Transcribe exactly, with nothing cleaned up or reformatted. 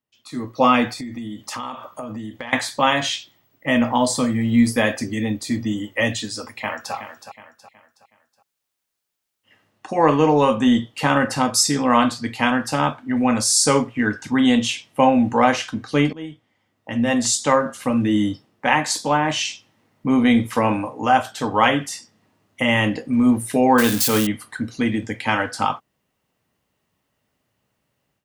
to apply to the top of the backsplash, and also you'll use that to get into the edges of the countertop. Pour a little of the countertop sealer onto the countertop. You want to soak your three inch foam brush completely, and then start from the backsplash, moving from left to right, and move forward until you've completed the countertop.